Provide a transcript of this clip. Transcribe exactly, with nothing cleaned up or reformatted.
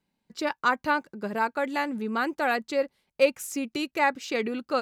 सांजचें आठांक घराकडल्यान विमानतळाचेर एक सिटी कॅब शॅड्युल कर